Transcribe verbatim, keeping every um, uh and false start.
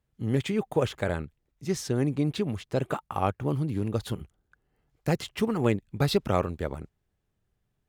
مےٚ چھ یہ خۄش کران ز سٲنۍ کنۍ چھ مشترکہٕ آٹوہن ہنٛد یُن گژھن۔ تتہ چھم نہٕ وۄنۍ بسہِ پیٛارن پیوان۔